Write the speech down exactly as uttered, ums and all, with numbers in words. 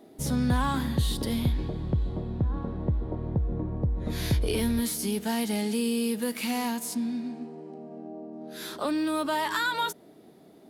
so nahe stehen. Ihr müsst sie bei der Liebe kerzen und nur bei Amos